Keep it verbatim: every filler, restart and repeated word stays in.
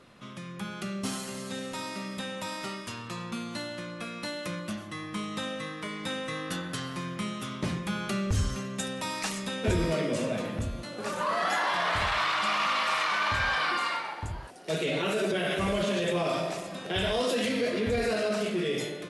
另外一个来。Okay, answer the question. How much can they love? And also, you you guys are lucky today.